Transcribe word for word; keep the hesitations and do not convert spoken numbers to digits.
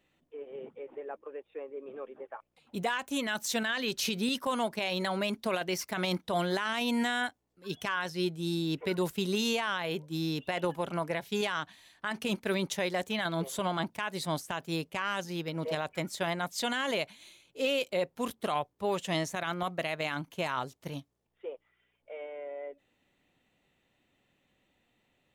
e, e della protezione dei minori d'età. I dati nazionali ci dicono che è in aumento l'adescamento online, i casi di pedofilia e di pedopornografia anche in provincia di Latina non sono mancati, sono stati casi venuti all'attenzione nazionale e eh, purtroppo ce ne saranno a breve anche altri. Sì. Eh...